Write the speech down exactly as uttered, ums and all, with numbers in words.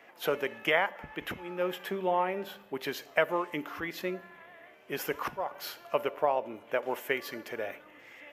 So the gap between those two lines, which is ever increasing, is the crux of the problem that we're facing today.